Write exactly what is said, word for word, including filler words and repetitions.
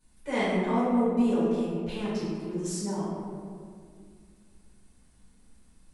Then an automobile came panting through the snow.